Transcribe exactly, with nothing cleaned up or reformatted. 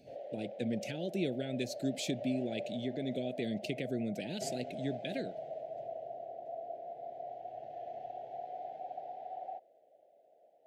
Like, the mentality around this group should be like, you're going to go out there and kick everyone's ass. Like, you're better.